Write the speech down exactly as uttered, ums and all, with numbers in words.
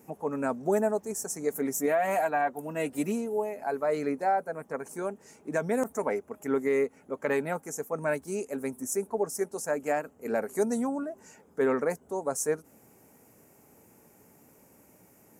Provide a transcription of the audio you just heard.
con una buena noticia, así que felicidades a la comuna de Quirihue, al Valle de Itata, a nuestra región y también a nuestro país, porque lo que los carabineros que se forman aquí, el veinticinco por ciento se va a quedar en la región de Ñuble, pero el resto va a ser